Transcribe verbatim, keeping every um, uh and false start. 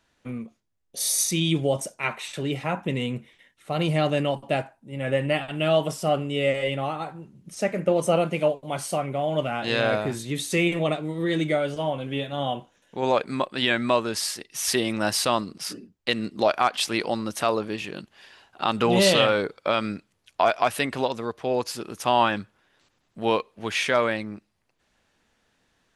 um, see what's actually happening. Funny how they're not that, you know, they're now, now all of a sudden, yeah, you know, I, second thoughts, I don't think I want my son going to that, you know, Yeah. because you've seen what it really goes on in Vietnam. Well, like mo- you know, mothers seeing their sons in like actually on the television, and Yeah. also, um, I I think a lot of the reporters at the time were were showing